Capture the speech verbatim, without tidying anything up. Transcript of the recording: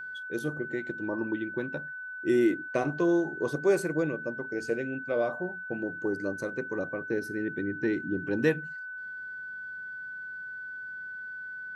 Eso creo que hay que tomarlo muy en cuenta. Eh, tanto, o sea, puede ser bueno, tanto crecer en un trabajo como pues lanzarte por la parte de ser independiente y emprender.